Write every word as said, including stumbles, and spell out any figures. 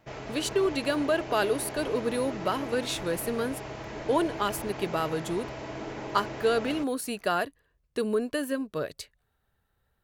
وشنو ڈگمبر پالوسکر اُبریٚو باہ ؤرش وٲنٛسہِ منٛز اوٚن آسنہٕ کہِ باوجوٗد اکھ قٲبِل موسیٖقار تہٕ مُنتظم پٲٹھۍ۔